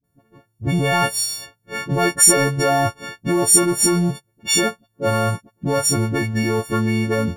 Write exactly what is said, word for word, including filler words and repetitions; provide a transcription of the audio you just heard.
The Mike said, uh, you want citizenship? Uh, you want some big deal for me then?